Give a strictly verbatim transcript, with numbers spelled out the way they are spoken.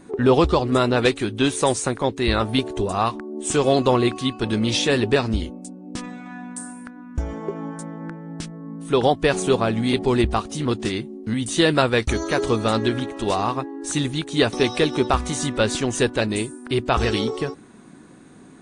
le recordman avec deux cent cinquante et un victoires, seront dans l'équipe de Michel Bernier. Florent Père sera lui épaulé par Timothée, huitième avec quatre-vingt-deux victoires, Sylvie qui a fait quelques participations cette année, et par Eric,